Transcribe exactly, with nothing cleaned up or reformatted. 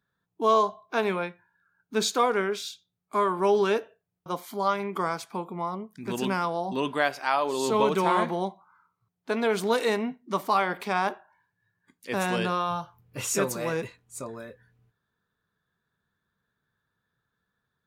Well, anyway, the starters are Rowlet, the flying grass Pokemon. It's little, an owl. Little grass owl with a little bow tie. So adorable. Then there's Litten, the fire cat. It's and, lit. Uh, it's so it's lit. lit. So lit.